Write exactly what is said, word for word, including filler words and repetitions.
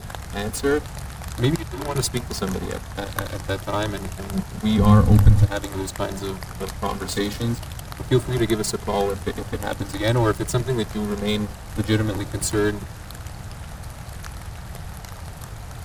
answer. Maybe you didn't want to speak to somebody at, at, at that time, and, and we are open to having those kinds of, of conversations. Feel free to give us a call if it, if it happens again, or if it's something that you remain legitimately concerned